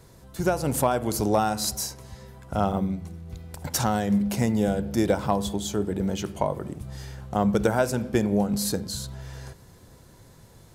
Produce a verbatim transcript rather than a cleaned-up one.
two thousand five was the last um, time Kenya did a household survey to measure poverty, um, but there hasn't been one since.